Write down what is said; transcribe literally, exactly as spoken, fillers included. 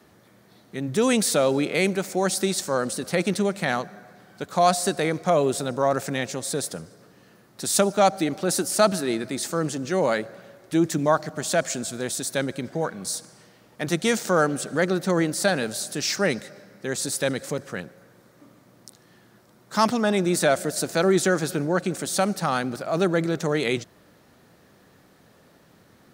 In doing so, we aim to force these firms to take into account the costs that they impose on the broader financial system, to soak up the implicit subsidy that these firms enjoy due to market perceptions of their systemic importance, and to give firms regulatory incentives to shrink their systemic footprint. Complementing these efforts, the Federal Reserve has been working for some time with other regulatory agencies